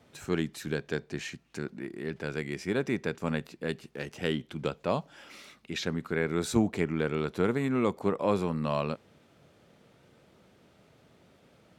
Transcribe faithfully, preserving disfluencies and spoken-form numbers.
föl itt született, és itt élte az egész életét, tehát van egy, egy, egy helyi tudata, és amikor erről szó kerül erről a törvényről, akkor azonnal